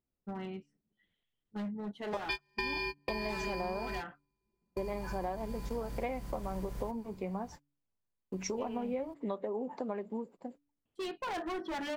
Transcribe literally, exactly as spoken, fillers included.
no es, no es mucha la... En la ensalada, de la ensalada es lechuga crespa, mangotón, ¿qué más? ¿Lechuga sí. no lleva? ¿No te gusta? ¿No le gusta? Sí, podemos echarle